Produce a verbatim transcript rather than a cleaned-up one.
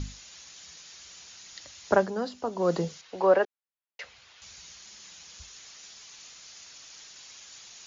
Прогноз погоды. Город